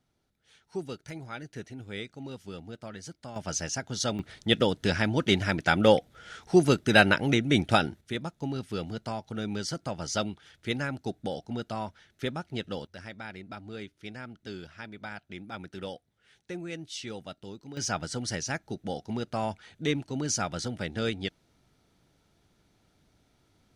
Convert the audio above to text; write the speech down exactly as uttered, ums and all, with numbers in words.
Khu vực Thanh Hóa đến Thừa Thiên Huế có mưa vừa, mưa to đến rất to và rải rác có dông, nhiệt độ từ hai mươi mốt đến hai mươi tám độ. Khu vực từ Đà Nẵng đến Bình Thuận, phía Bắc có mưa vừa, mưa to, có nơi mưa rất to và dông, phía Nam cục bộ có mưa to, phía Bắc nhiệt độ từ hai mươi ba đến ba mươi, phía Nam từ hai mươi ba đến ba mươi tư độ. Tây Nguyên chiều và tối có mưa rào và dông rải rác, cục bộ có mưa to, đêm có mưa rào và dông vài nơi, nhiệt